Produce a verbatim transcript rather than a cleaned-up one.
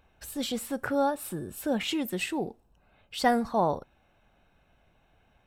四十四棵死色柿子树，山后